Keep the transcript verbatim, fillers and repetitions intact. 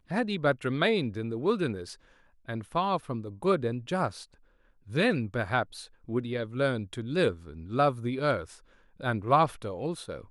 Had he but remained in the wilderness, and far from the good and just, then perhaps would he have learned to live and love the earth, and laughter also.